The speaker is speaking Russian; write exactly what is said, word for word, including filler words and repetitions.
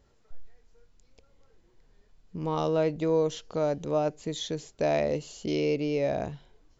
молодежка двадцать шестая серия